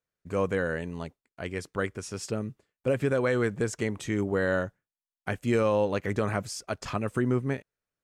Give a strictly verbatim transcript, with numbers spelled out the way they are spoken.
go there and like I guess break the system. But I feel that way with this game too, where I feel like I don't have a ton of free movement.